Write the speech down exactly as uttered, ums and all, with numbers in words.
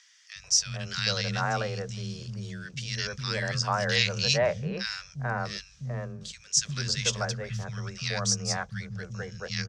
and so it and annihilated, so it annihilated the, the, the European, European empires, empires of the day, of the day. Um, um, and, and human civilization, human civilization had to reform in the absence of Great Britain. Great Britain.